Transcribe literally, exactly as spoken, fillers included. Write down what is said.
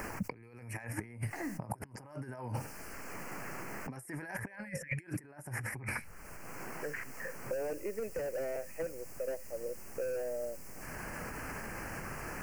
واللي يقول لك مش عارف ايه، فكنت متردد قوي بس في الاخر يعني سجلت للاسف الفور. الايفنت هيبقى حلو الصراحه، بس